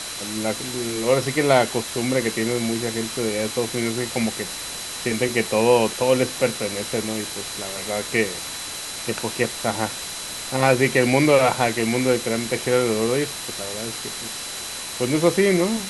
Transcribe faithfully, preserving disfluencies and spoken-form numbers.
La- ahora sí que la costumbre que tiene mucha gente de Estados Unidos es que como que sienten que todo, todo les pertenece, ¿no? Y pues la verdad que, que pues que, ajá. Ajá, sí, que el mundo, ajá, que el mundo literalmente gira alrededor de ellos, pues la verdad es que pues, pues no es así, ¿no?